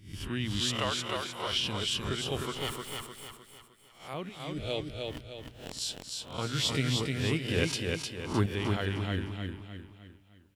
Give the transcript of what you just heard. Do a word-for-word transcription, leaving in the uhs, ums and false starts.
Three, we start start question that's critical for how do you help help help understand what they get when they hire you?